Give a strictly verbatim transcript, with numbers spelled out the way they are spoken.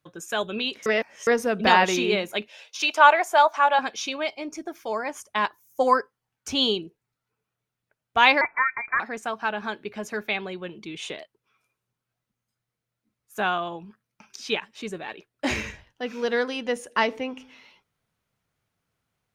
to sell the meat. There's a baddie. No, she is. Like, she taught herself how to hunt. She went into the forest at fourteen. By her, taught herself how to hunt because her family wouldn't do shit. So, yeah, she's a baddie. Like, literally, this, I think,